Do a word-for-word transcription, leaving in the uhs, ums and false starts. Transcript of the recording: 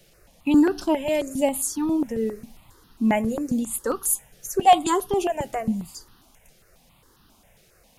Une autre réalisation de Manning Lee Stokes sous l'alias de Jonathan Lee.